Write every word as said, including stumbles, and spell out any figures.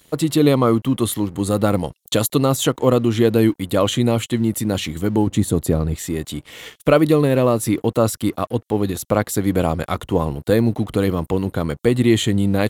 Platitelia majú túto službu zadarmo. Často nás však o radu žiadajú i ďalší návštevníci našich webov či sociálnych sietí. V pravidelnej relácii otázky a odpovede z praxe vyberáme aktuálnu tému, ku ktorej vám ponúkame päť riešení najčastejších